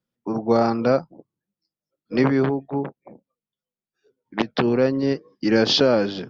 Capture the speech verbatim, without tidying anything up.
u rwanda n'ibihugu bituranye irashaje